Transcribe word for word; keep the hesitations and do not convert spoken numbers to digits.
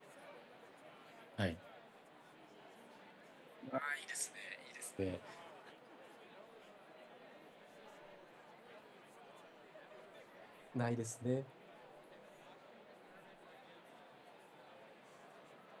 はい。ああ、いいですね。いいですね。ないですね。